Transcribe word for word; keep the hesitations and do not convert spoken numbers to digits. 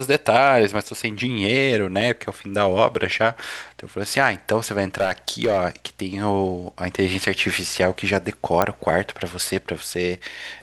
detalhes, mas tô sem dinheiro, né? Porque é o fim da obra já. Então eu falei assim, ah, então você vai entrar aqui, ó, que tem o, a inteligência artificial que já decora o quarto pra você, pra você